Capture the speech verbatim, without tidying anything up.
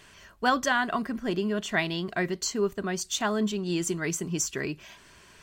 Well done on completing your training over two of the most challenging years in recent history.